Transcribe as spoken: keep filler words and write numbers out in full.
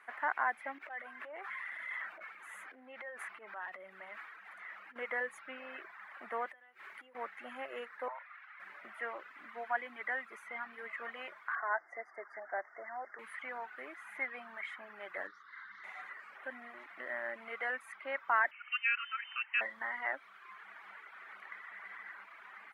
था। आज हम पढ़ेंगे नीडल्स के बारे में। नीडल्स भी दो तरह की होती हैं, एक तो जो वो वाली नीडल जिससे हम यूजुअली हाथ से स्टिचिंग करते हैं और दूसरी हो गई सिविंग मशीन नीडल्स। तो नीडल्स के पार्ट करना है।